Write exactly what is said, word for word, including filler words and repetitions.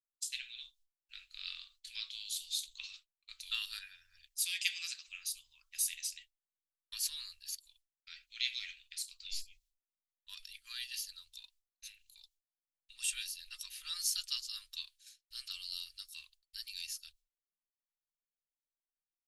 してるもの、なんかトマトソースとか、あと、あ、はいはいはい。そういう系もなぜかフランスの方が安いですね。あ、そうなんですか。はい、オリーブオイルも安かったですね。あ、意外ですね。なんか、そっか。面白いですね。なんかフランスだと、あとなんか、なんだろうな、なんか、何がいいですかね。